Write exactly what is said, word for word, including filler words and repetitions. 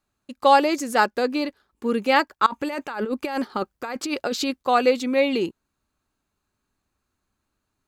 College जातकीर भुरग्यांक आपल्या तालुक्यान हक्काची अशी कॉलेज मेळ्ळी.